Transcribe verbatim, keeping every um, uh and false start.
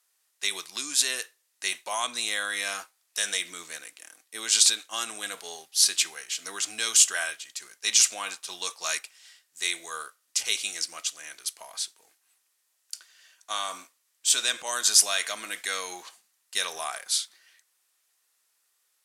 They would lose it, they'd bomb the area, then they'd move in again. It was just an unwinnable situation. There was no strategy to it. They just wanted it to look like they were taking as much land as possible. Um, so then Barnes is like, I'm going to go get Elias.